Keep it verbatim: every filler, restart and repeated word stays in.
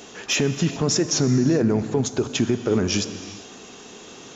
Je suis un petit Français de Saint-Mêlé à l'enfance torturé par l'injustice.